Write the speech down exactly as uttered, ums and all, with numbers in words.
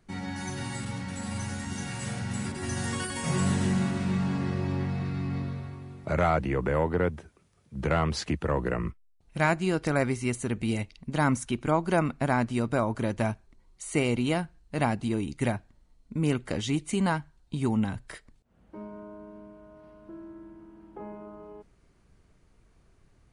Radio Beograd, dramski program. Radio Televizije Srbije, dramski program Radio Beograda. Serija Radio igra. Milka Žicina, Junak.